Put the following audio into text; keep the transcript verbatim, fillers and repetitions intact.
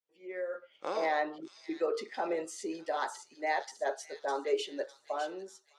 year, oh. and you go to come in see dot net. That's the foundation that funds